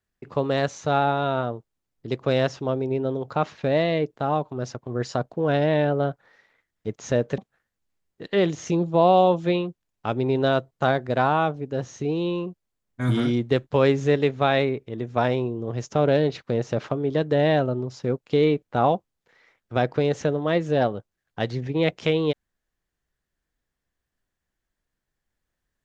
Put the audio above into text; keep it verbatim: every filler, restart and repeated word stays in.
e começa. a- Ele conhece uma menina num café e tal, começa a conversar com ela, etcétera. Eles se envolvem, a menina tá grávida assim, Aham. e depois ele vai, ele vai em- num restaurante conhecer a família dela, não sei o que e tal, vai conhecendo mais ela. Adivinha quem